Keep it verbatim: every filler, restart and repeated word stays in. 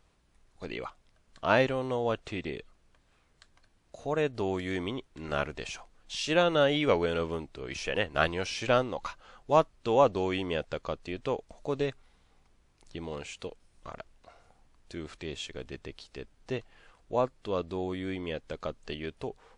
これでいいわ。I don't know what to do。これどういう意味になるでしょう。知らないは上の文と一緒やね。何を知らんのか。what はどういう意味やったかっていうと、ここで疑問詞と、あら、to 不定詞が出てきてって、what はどういう意味やったかっていうと、